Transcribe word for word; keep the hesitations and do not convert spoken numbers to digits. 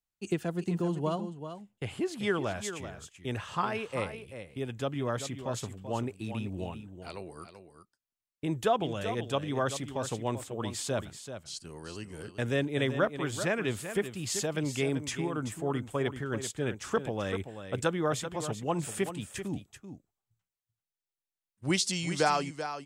if everything, if goes, everything well. goes well. Yeah, his year, his last, year year last year in high in A, A, he had a W R C plus of one eighty-one. That'll work. That'll work. In double A, a W R C plus of one forty-seven. Still really good. And then in a representative fifty-seven game, two hundred forty plate appearance stint at triple A, a W R C plus of one fifty-two. Which do you value?